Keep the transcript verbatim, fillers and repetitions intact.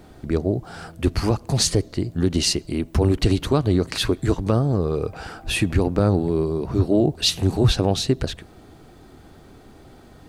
bureau, de pouvoir constater le décès. Et pour nos territoires, d'ailleurs, qu'ils soient urbains, euh, suburbains ou euh, ruraux, c'est une grosse avancée parce que